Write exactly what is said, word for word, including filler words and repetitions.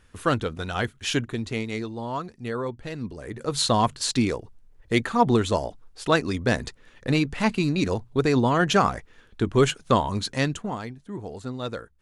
The front of the knife should contain a long, narrow pen blade of soft steel, a cobbler's awl, slightly bent, and a packing needle with a large eye to push thongs and twine through holes in leather.